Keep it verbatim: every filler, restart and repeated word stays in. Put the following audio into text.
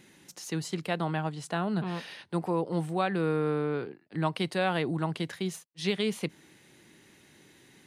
C'est aussi le cas dans Mare of Easttown. Ouais. Donc, on voit le, l'enquêteur et, ou l'enquêtrice gérer ses